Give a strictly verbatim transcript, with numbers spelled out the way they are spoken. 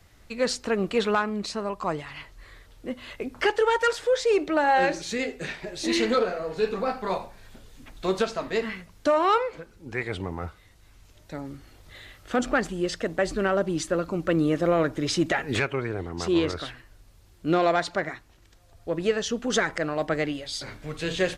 Es trenqués l'ansa del coll, ara. Que ha trobat els fusibles? Eh, sí, sí, senyora, els he trobat, però tots estan bé. Tom? Digues, mamà. Tom, fa uns quants dies que et vaig donar l'avís de la companyia de l'electricitat. Ja t'ho diré, mamà. Sí, és clar. No la vas pagar. Ho havia de suposar que no la pagaries. Potser això és